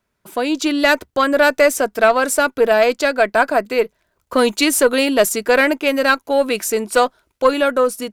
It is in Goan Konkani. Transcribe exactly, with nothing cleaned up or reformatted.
फई जिल्ल्यांत पंदरा ते सतरा वर्सां पिरायेच्या गटा खातीर खंयचीं सगळीं लसीकरण केंद्रां कोव्हॅक्सिनचो पयलो डोस दितात?